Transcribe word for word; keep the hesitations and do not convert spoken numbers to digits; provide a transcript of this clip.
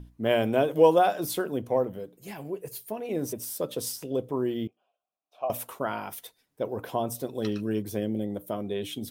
Man, that well, that is certainly part of it. Yeah, w- it's funny is it's such a slippery, tough craft that we're constantly re-examining the foundations